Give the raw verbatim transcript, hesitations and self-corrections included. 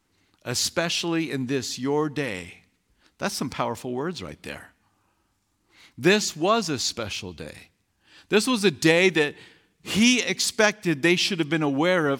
especially in this your day. That's some powerful words right there. This was a special day. This was a day that he expected they should have been aware of